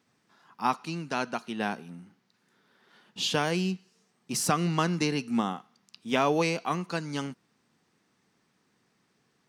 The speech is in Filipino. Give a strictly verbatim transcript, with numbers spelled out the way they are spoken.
aking dadakilain. Siya'y isang mandirigma, Yahweh ang kanyang